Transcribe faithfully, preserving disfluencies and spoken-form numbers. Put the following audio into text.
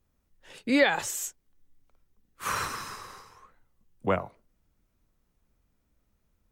Yes. Well.